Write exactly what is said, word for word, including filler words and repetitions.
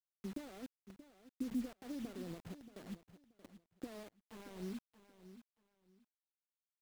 this, you can get everybody in the picture. So, um,